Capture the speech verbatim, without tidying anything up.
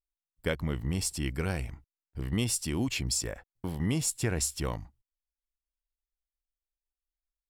Как мы вместе играем, вместе учимся, вместе растем.